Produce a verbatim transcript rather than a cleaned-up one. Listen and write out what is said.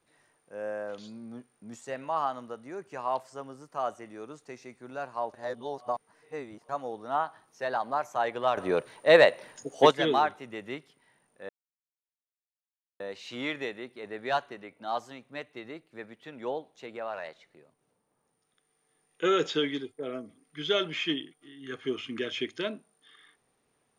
Ee, Mü Müsemma Hanım da diyor ki hafızamızı tazeliyoruz. Teşekkürler Halka İmamoğlu'na selamlar, saygılar diyor. Evet, Jose Marti dedik, e, şiir dedik, edebiyat dedik, Nazım Hikmet dedik ve bütün yol Che Guevara'ya çıkıyor. Evet sevgili Ferhan, güzel bir şey yapıyorsun gerçekten.